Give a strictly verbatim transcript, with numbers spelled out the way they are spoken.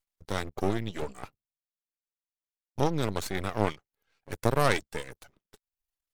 jotain kuin juna. Ongelma siinä on, että raiteet,